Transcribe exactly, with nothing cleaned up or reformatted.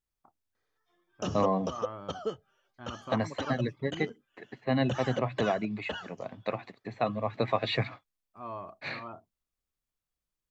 اه. اتوقع. يعني انا بصراحه ما السنة اللي قراتش كتير. فاتت السنة اللي فاتت رحت بعديك بشهر بقى، انت رحت في تسعة انا رحت في عشرة. اه.